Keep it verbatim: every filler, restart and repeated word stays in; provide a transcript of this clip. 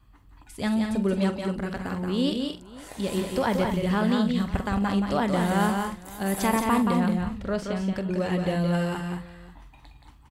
yang sebelumnya aku belum pernah ketahui, yaitu ada tiga hal nih. Yang pertama itu adalah uh, cara pandang, terus yang kedua adalah